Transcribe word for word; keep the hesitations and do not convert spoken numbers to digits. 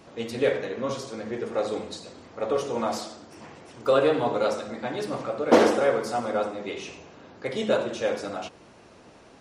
интеллекта или множественных видов разумности. Про то, что у нас в голове много разных механизмов, которые настраивают самые разные вещи. Какие-то отвечают за наше